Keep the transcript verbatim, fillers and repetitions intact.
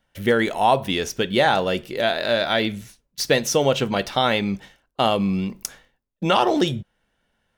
very obvious, but yeah, like uh, I've spent so much of my time um, not only